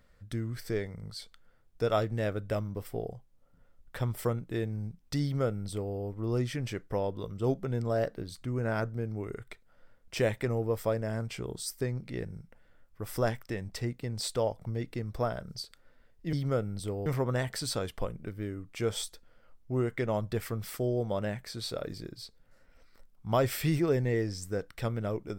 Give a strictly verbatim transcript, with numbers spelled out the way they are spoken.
do things that I've never done before. Confronting demons or relationship problems, opening letters, doing admin work, checking over financials, thinking, reflecting, taking stock, making plans. Demons, or from an exercise point of view, just working on different form on exercises. My feeling is that coming out of